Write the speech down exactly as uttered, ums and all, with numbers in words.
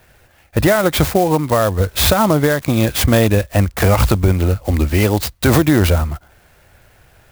Het jaarlijkse forum waar we samenwerkingen smeden en krachten bundelen om de wereld te verduurzamen.